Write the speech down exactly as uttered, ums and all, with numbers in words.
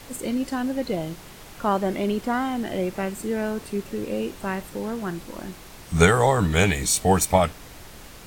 It's any time of the day. Call them anytime at eight five zero, two three eight, five four one four. There are many sports pod